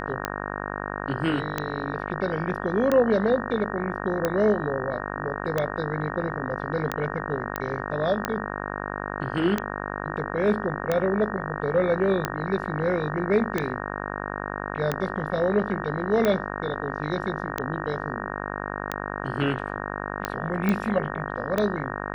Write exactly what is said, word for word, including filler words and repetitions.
Uh-huh. Y les quitan el disco duro, obviamente, y le ponen un disco duro nuevo, no, va, no te va a venir con la información de la empresa que, que estaba antes. Uh-huh. Y te puedes comprar una computadora del año dos mil diecinueve, dos mil veinte, que antes costaba unos treinta mil bolas, te la consigues en cinco mil pesos, güey. Uh-huh. Y son buenísimas las computadoras, güey.